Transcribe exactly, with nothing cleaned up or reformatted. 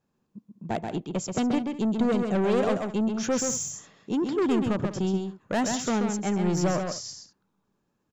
but it expanded into an array of interests, including property, restaurants, and resorts.